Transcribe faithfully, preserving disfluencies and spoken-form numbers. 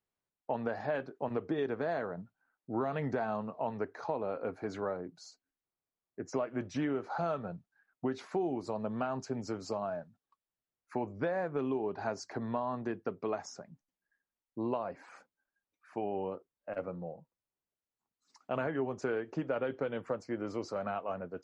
on the head, on the beard of Aaron, running down on the collar of his robes. It's like the dew of Hermon, which falls on the mountains of Zion. For there the Lord has commanded the blessing, life for evermore. And I hope you'll want to keep that open in front of you. There's also an outline of the